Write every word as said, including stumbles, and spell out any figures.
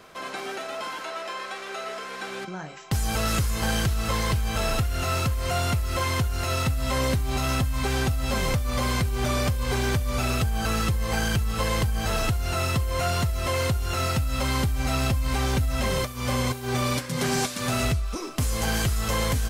Life.